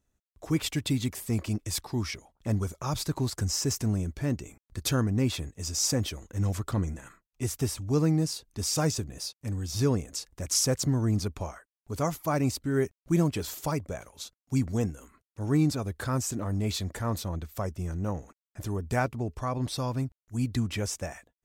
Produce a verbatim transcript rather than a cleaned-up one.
Quick strategic thinking is crucial, and with obstacles consistently impending, determination is essential in overcoming them. It's this willingness, decisiveness, and resilience that sets Marines apart. With our fighting spirit, we don't just fight battles, we win them. Marines are the constant our nation counts on to fight the unknown, and through adaptable problem solving, we do just that.